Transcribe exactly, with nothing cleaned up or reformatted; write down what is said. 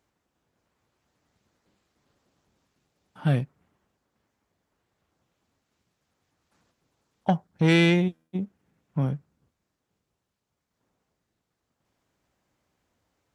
はい。あ、へえ。はい。